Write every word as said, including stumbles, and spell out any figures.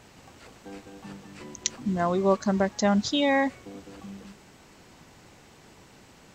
Now we will come back down here.